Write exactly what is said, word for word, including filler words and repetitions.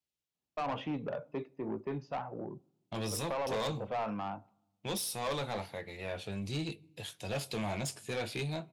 بقى نشيط بقى، بتكتب وتمسح آه، بالظبط والطلبة اه. تتفاعل معاك. بص هقولك على حاجة، هي عشان دي اختلفت مع ناس كتيرة فيها،